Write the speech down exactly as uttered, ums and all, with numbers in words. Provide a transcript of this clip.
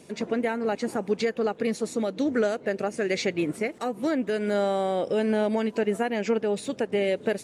Începând de anul acesta, bugetul a prins o sumă dublă pentru astfel de ședințe, având în, în monitorizare în jur de o sută de persoane